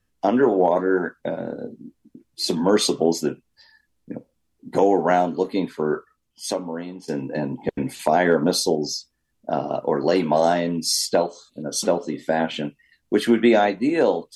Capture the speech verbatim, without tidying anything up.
underwater uh, submersibles that you know, go around looking for submarines and, and can fire missiles uh, or lay mines stealth in a stealthy fashion, which would be ideal